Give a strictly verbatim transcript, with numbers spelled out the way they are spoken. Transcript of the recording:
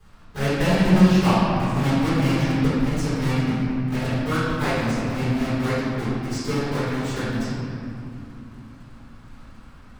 I had been in the shop with my good nature but Pennsylvania and had burnt items that made me ungrateful to still quite certain.